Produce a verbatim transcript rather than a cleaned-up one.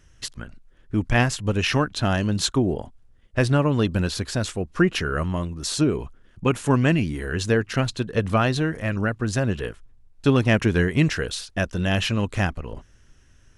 Eastman, who passed but a short time in school, has not only been a successful preacher among the Sioux, but for many years their trusted advisor and representative to look after their interests at the national capital.